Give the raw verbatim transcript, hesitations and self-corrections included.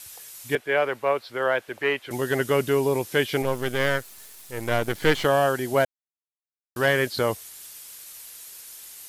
get the other boats. They're at the beach, and we're going to go do a little fishing over there. And uh, the fish are already wet, ready, so